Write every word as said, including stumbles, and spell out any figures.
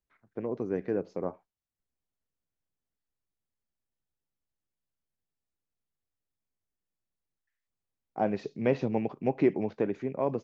في نقطة زي كده بصراحة. انا ش... ماشي، هم مخ... ممكن يبقوا مختلفين اه، بس